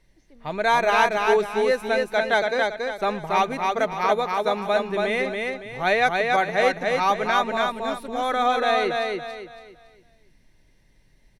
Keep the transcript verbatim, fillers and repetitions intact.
हमरा राजकोषीय संकटक संभावित प्रभावक संबंध मे भयक बढ़ैत भावना महसूस भ रहल अछि।